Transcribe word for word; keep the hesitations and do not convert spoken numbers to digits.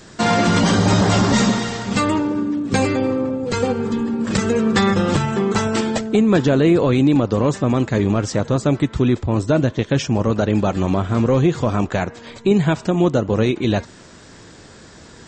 این مجله آیینی مدارست و من کیومر سیاتا هستم که طول پانزده دقیقه شما را در این برنامه همراهی خواهم کرد. این هفته ما درباره علت